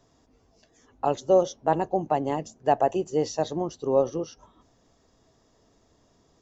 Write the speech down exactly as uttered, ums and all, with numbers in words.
Els dos van acompanyats de petits éssers monstruosos.